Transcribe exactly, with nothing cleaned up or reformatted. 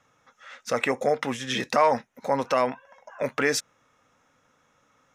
Só que eu compro de digital quando tá um preço